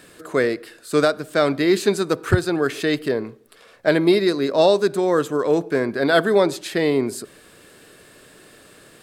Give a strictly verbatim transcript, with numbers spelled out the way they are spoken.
Quake, so that the foundations of the prison were shaken, and immediately all the doors were opened and everyone's chains